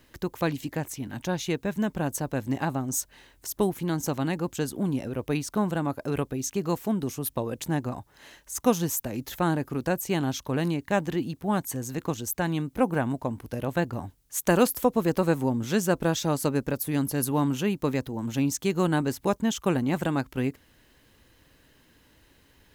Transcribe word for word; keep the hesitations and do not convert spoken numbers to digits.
To kwalifikacje na czasie, pewna praca, pewny awans, współfinansowanego przez Unię Europejską w ramach Europejskiego Funduszu Społecznego. Skorzystaj, trwa rekrutacja na szkolenie kadry i płace z wykorzystaniem programu komputerowego. Starostwo Powiatowe w Łomży zaprasza osoby pracujące z Łomży i powiatu łomżyńskiego na bezpłatne szkolenia w ramach projektu